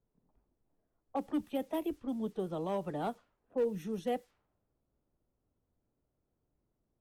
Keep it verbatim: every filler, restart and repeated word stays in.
El propietari promotor de l'obra fou Josep